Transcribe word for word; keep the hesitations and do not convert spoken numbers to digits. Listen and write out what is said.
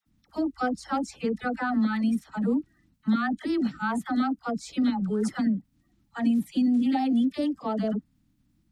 कच्छ क्षेत्रका मानिसहरू मातृभाषामा कच्छीमा बोल्छन् अनि सिन्धीलाई निकै कदर